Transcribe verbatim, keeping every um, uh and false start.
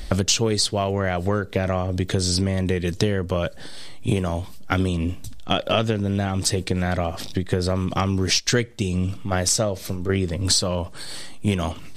have a choice while we're at work at all because it's mandated there. But, you know, I mean, uh, other than that, I'm taking that off because I'm I'm restricting myself from breathing. So, you know,